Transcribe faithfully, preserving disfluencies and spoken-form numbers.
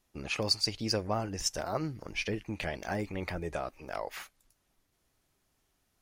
schlossen sich dieser Wahlliste an und stellten keinen eigenen Kandidaten auf.